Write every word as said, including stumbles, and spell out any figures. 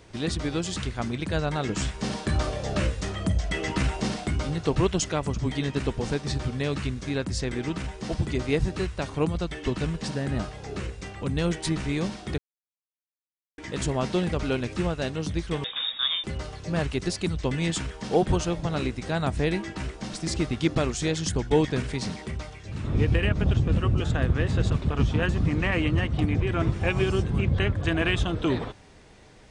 Υψηλές επιδόσεις και χαμηλή κατανάλωση. Είναι το πρώτο σκάφος που γίνεται τοποθέτηση του νέου κινητήρα της Evirut, όπου και διέθετε τα χρώματα του Totem εξήντα εννέα. Ο νέος τζι δύο ενσωματώνει τα πλεονεκτήματα ενός δίχρονου με αρκετές καινοτομίες, όπως έχουμε αναλυτικά αναφέρει στη σχετική παρουσίαση στο Boat and Fishing. Η εταιρεία Πέτρος Πετρόπουλος έι βι σας παρουσιάζει τη νέα γενιά κινητήρων Evirut E-Tech Generation δύο.